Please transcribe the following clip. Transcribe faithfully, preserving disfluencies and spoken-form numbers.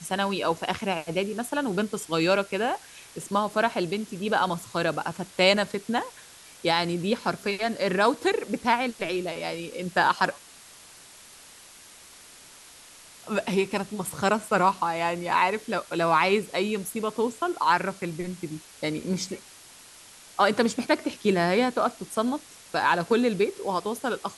ثانوي او في اخر اعدادي مثلا، وبنت صغيره كده اسمها فرح. البنت دي بقى مسخره بقى، فتانه فتنه يعني، دي حرفيا الراوتر بتاع العيله يعني. انت حر... هي كانت مسخره الصراحه يعني. عارف لو لو عايز اي مصيبه توصل عرف البنت دي يعني. مش اه انت مش محتاج تحكي لها، هي هتقف تتصنت على كل البيت وهتوصل الاخبار